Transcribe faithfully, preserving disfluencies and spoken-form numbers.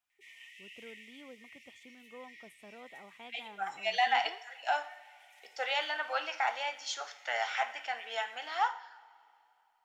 وتروليه وممكن تحشيه من جوه مكسرات او حاجه أيوة هي او لا لا كده. الطريقة الطريقة اللي أنا بقولك عليها دي شفت حد كان بيعملها